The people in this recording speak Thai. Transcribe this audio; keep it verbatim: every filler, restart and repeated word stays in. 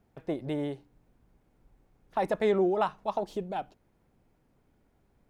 ปกติดีใครจะไปรู้ล่ะว่าเขาคิดแบบ